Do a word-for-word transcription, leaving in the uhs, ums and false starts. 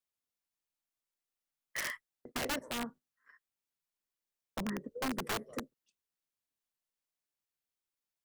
حاجة صعبة. طب هتكون بجد